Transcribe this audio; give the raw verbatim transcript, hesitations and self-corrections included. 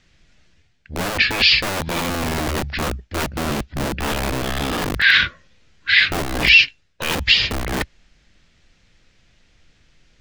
When she saw the unknown object beneath the ledge, she was absolutely